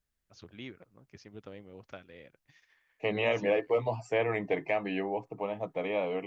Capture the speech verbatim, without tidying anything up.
a sus libros, ¿no? Que siempre también me gusta leer. Genial, mira, Sí, ahí podemos hacer un intercambio. Yo vos te pones la tarea de ver